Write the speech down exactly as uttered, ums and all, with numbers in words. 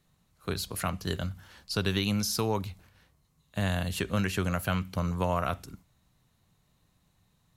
skjuts på framtiden. Så det vi insåg eh, under tjugo femton var att